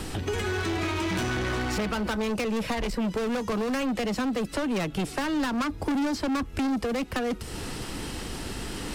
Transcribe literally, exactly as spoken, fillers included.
Sepan también que Líjar es un pueblo con una interesante historia, quizás la más curiosa, más pintoresca de